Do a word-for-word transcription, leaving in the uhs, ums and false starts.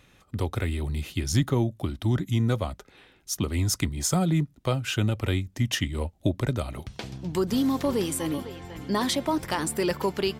do krajevnih jezikov, kultur in navad. Slovenski misali pa še naprej tičijo v predalu. Bodimo povezani. Naše podcaste lahko prek